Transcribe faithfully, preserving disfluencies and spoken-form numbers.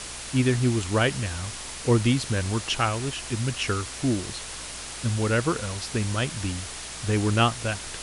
Either he was right now, or these men were childish, immature fools, and whatever else they might be, they were not that.